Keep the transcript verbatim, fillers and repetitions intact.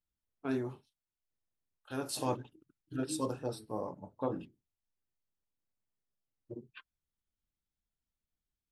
ايوه. خالد صالح. خالد صالح يا اسطى عبقري.